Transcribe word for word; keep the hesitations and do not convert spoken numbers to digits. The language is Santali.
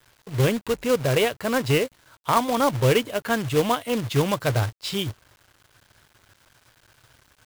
ᱵᱟᱹᱧ ᱯᱟᱹᱛᱭᱟᱹᱣ ᱫᱟᱲᱮᱭᱟᱜ ᱠᱟᱱᱟ ᱡᱮ ᱟᱢ ᱚᱱᱟ ᱵᱟᱹᱲᱤᱡ ᱟᱠᱟᱱ ᱡᱚᱢᱟᱜ ᱮᱢ ᱡᱚᱢ ᱟᱠᱟᱫᱟ ᱾ ᱪᱷᱤ !